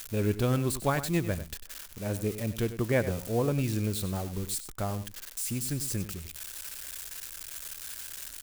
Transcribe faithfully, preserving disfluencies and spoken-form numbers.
Their return was quite an event, but as they entered together, all uneasiness on Albert's account ceased instantly.